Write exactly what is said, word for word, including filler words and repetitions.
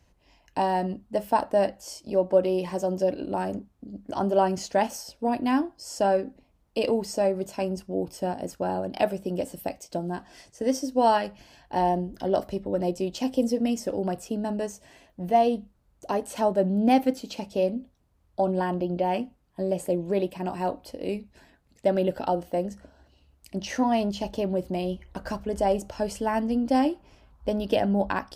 Um, the fact that your body has underlying underlying stress right now, so it also retains water as well, and everything gets affected on that. So this is why um, a lot of people, when they do check-ins with me, so all my team members, they I tell them never to check in on landing day unless they really cannot help to. Then we look at other things, and try and check in with me a couple of days post landing day. Then you get a more accurate